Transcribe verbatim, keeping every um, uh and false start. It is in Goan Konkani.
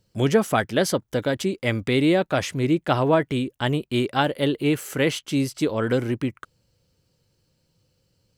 म्हज्या फाटल्या सप्तकाची एम्पेरिया काश्मीरी काहवा टी आनी ए.आर.एल.ए फ्रेश चीज ची ऑर्डर रिपीट कर.